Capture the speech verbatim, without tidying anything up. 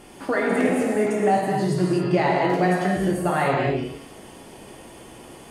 craziest mixed messages that we get in Western society.